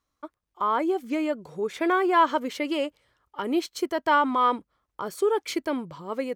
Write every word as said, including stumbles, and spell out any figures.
आयव्ययघोषणायाः विषये अनिश्चितता माम् असुरक्षितं भावयति।